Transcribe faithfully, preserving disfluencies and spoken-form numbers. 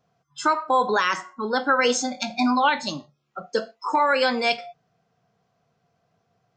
trophoblast proliferation and enlarging of the chorionic